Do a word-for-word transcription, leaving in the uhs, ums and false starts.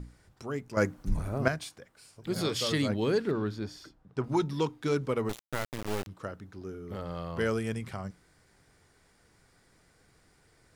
break like wow. matchsticks. This is a shitty like, wood, or was this? The wood looked good, but it was crappy wood and crappy glue. Oh. Barely any con.